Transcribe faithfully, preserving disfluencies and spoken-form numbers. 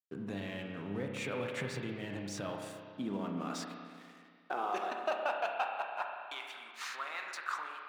than rich electricity man himself, Elon Musk. Uh, if you plan to clean,